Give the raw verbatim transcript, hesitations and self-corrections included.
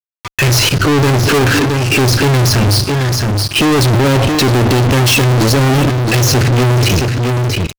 As he couldn't prove his innocence, innocence, he was brought to the detention zone as if guilty.